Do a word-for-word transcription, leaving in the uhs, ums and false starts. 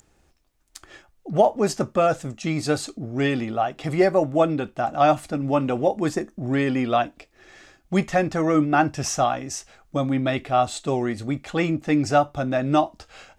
What was the birth of Jesus really like? Have you ever wondered that? I often wonder, what was it really like? We tend to romanticize when we make our stories. We clean things up and they're not